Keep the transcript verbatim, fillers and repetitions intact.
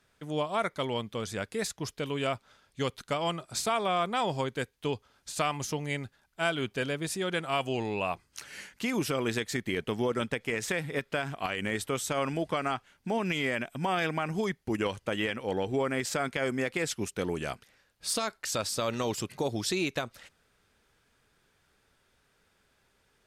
sivua arkaluontoisia keskusteluja, jotka on salaa nauhoitettu Samsungin älytelevisioiden avulla. Kiusalliseksi tietovuodon tekee se, että aineistossa on mukana monien maailman huippujohtajien olohuoneissaan käymiä keskusteluja. Saksassa on noussut kohu siitä,